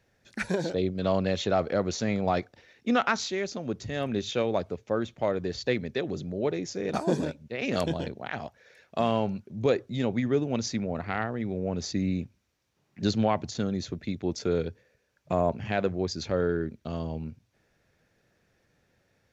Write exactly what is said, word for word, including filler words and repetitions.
statement on that shit I've ever seen. Like, you know, I shared something with Tim that showed like the first part of this statement. There was more they said. I was like, damn, like, wow. Um, but, you know, we really want to see more in hiring. We want to see just more opportunities for people to um, have their voices heard. Um,